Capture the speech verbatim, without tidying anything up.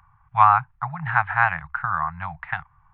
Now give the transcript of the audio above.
Why, I wouldn't have had it occur on no account.